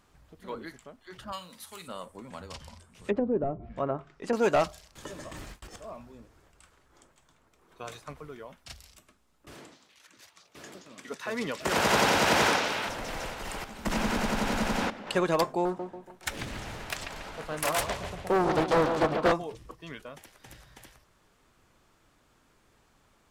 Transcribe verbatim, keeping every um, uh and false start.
이거 일 창 소리 나 보이면 말해봐. 일 창 소리 나. 와나. 일 창 소리 나. 아, 안 보이네. 다시 상클로요. 이거 타이밍이 없어요. 개구 잡았고. 오, 오, 오, 오, 오, 오, 일단.